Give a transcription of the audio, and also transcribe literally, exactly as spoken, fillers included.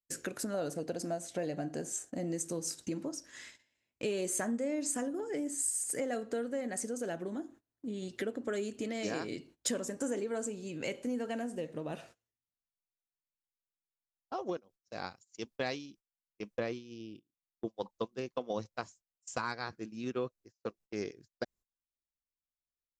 creo que es uno de los autores más relevantes en estos tiempos. Eh, Sanders algo es el autor de Nacidos de la Bruma y creo que por ahí ¿Ya? tiene chorrocientos de libros y he tenido ganas de probar. Ah, bueno, o sea, siempre hay, siempre hay un montón de como estas sagas de libros que son que